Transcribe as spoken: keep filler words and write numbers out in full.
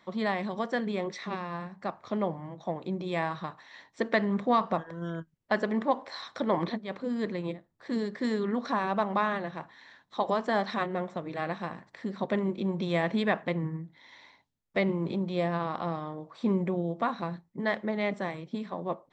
ทีไรเขาก็จะเลี้ยงชากับขนมของอินเดียอะค่ะ จะเป็นพวกแบอบาอาจจะเป็นพวกขนมธัญพืช อะไรเงี้ย คือคือลูกค้าบางบ้านน่ะค่ะเขาก็จะทานมังสวิรัติอะค่ะ คือเขาเป็นอินเดียที่แบบเป็น เป็นอินเดีย เอ่อ ฮินดูเปล่าคะ น ไม่แน่ใจที่เขาแบบ